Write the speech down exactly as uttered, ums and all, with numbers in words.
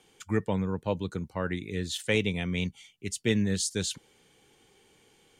grip on the Republican Party is fading. I mean, it's been this this